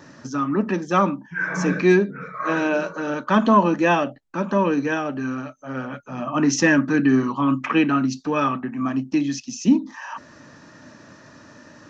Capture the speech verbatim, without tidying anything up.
exemple. L'autre exemple, c'est que euh, euh, quand on regarde, quand on regarde, euh, euh, on essaie un peu de rentrer dans l'histoire de l'humanité jusqu'ici.